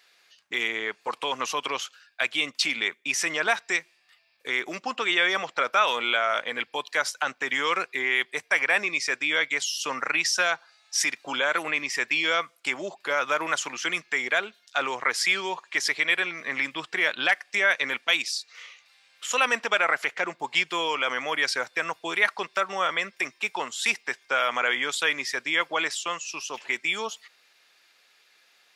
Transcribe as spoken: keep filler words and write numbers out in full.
eh, por todos nosotros aquí en Chile. Y señalaste eh, un punto que ya habíamos tratado en, la, en el podcast anterior, eh, esta gran iniciativa que es Sonrisa Circular, una iniciativa que busca dar una solución integral a los residuos que se generan en la industria láctea en el país. Solamente para refrescar un poquito la memoria, Sebastián, ¿nos podrías contar nuevamente en qué consiste esta maravillosa iniciativa? ¿Cuáles son sus objetivos?